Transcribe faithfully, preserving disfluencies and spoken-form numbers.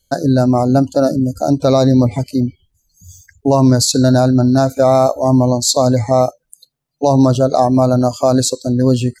إلا ما علمتنا إنك أنت العليم الحكيم. اللهم يسر لنا علما نافعا وعملا صالحا. اللهم اجعل أعمالنا خالصة لوجهك